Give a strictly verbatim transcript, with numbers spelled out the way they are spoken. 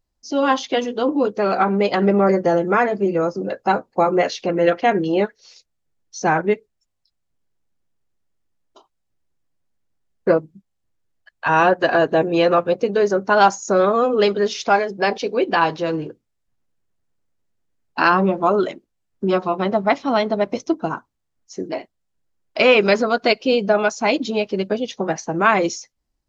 Isso eu acho que ajudou muito. Ela- A, me- a memória dela é maravilhosa, né? Tá? Qual- Acho que é melhor que a minha, sabe? Pronto. A, da, a da minha noventa e dois anos, tá laçando, lembra das histórias da antiguidade ali. Ah, minha avó lembra. Minha avó ainda vai falar, ainda vai perturbar, se der. Ei, mas eu vou ter que dar uma saidinha aqui, depois a gente conversa mais.